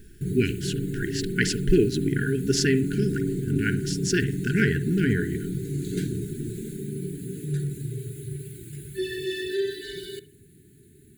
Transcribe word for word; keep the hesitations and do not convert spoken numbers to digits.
Well, Sir Priest, I suppose we are of the same calling, and I must say that I admire you.